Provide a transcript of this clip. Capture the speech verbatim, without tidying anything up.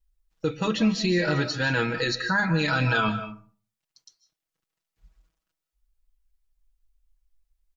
The potency of its venom is currently unknown.